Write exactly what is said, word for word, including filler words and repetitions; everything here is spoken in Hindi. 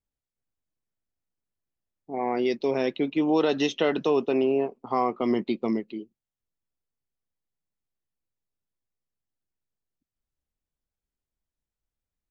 हाँ ये तो है, क्योंकि वो रजिस्टर्ड तो होता नहीं है। हाँ, कमेटी कमेटी।